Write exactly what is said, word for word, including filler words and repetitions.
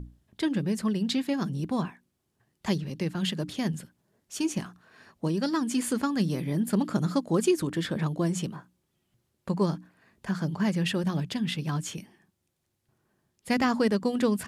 正准备从林芝飞往尼泊尔，他以为对方是个骗子，心想我一个浪迹四方的野人，怎么可能和国际组织扯上关系嘛？不过他很快就收到了正式邀请。在大会的公众